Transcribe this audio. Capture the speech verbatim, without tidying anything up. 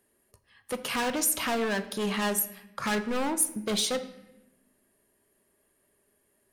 The Caodaist hierarchy has cardinals, bishop,